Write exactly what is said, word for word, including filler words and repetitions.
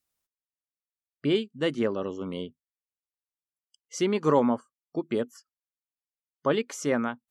Пей да дело разумей. Семигромов, купец. Поликсена,